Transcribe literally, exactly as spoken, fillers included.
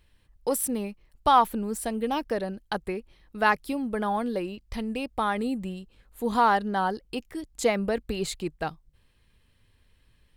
ਉਸ ਨੇ ਭਾਫ਼ ਨੂੰ ਸੰਘਣਾ ਕਰਨ ਅਤੇ ਵੈਕਯੂਮ ਬਣਾਉਣ ਲਈ ਠੰਡੇ ਪਾਣੀ ਦੀ ਫੁਹਾਰ ਨਾਲ ਇੱਕ ਚੈਂਬਰ ਪੇਸ਼ ਕੀਤਾ।